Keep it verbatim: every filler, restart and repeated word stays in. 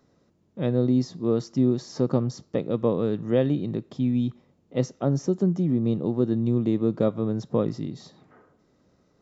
analyst were still circumspect about a rally in the kiwi as uncertainty remained over the new Labour government's policies